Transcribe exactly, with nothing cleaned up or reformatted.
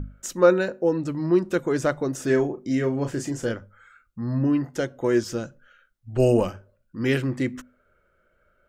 Semana onde muita coisa aconteceu e eu vou ser sincero, muita coisa boa, mesmo tipo